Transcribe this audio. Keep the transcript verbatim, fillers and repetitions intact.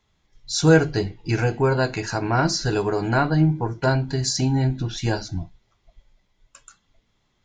Suerte y recuerda que jamás se logró nada importante sin entusiasmo.